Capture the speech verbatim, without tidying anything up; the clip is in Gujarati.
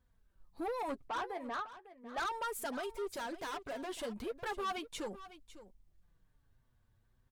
હું ઉત્પાદનના લાંબા સમયથી ચાલતા પ્રદર્શનથી પ્રભાવિત છું.